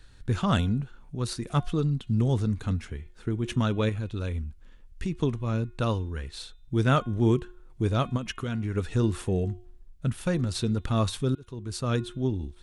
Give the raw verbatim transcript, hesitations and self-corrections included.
Behind was the upland northern country through which my way had lain, peopled by a dull race, without wood, without much grandeur of hill form, and famous in the past for little besides wolves.